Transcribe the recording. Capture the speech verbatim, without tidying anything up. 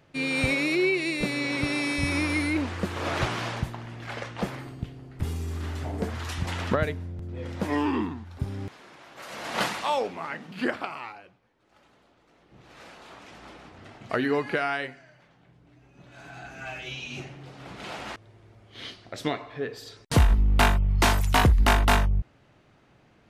Ready? Mm. Oh my God. Are you okay? I smell like piss.